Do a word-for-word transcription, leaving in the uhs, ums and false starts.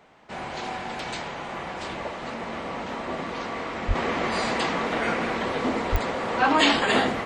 Vámonos.